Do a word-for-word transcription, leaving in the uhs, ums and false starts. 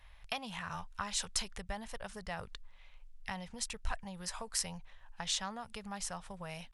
Anyhow, I shall take the benefit of the doubt, and if Mister Putney was hoaxing, I shall not give myself away.